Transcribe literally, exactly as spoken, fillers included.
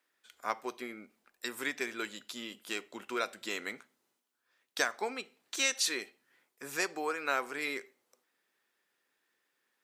από την ευρύτερη λογική και κουλτούρα του gaming, και ακόμη και έτσι δεν μπορεί να βρει